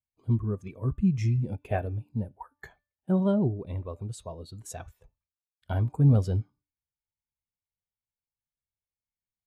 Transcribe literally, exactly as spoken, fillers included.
member of the R P G Academy Network. Hello, and welcome to Swallows of the South. I'm Quinn Wilson.